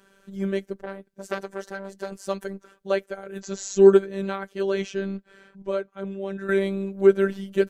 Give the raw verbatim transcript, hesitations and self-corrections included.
You make the point, that's not the first time he's done something like that. It's a sort of inoculation, but I'm wondering whether he gets